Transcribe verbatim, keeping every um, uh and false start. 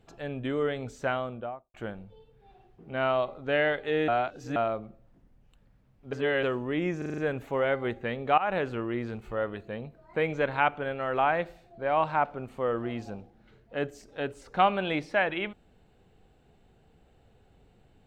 enduring sound doctrine. Now, there is uh, there is a reason for everything. God has a reason for everything. Things that happen in our life, they all happen for a reason. It's it's commonly said, even